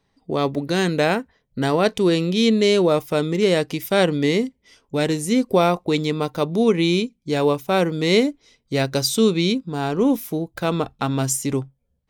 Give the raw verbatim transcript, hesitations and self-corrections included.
wa Buganda na watu wengine wa familia ya kifalme walizikwa kwenye makaburi ya wafalme ya Kasubi maarufu kama Amasiro.